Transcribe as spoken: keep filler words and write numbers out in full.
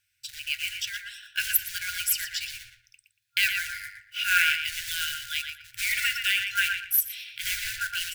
Being a manager, I was literally searching everywhere, high and low, like, where do I find clients? And I remember being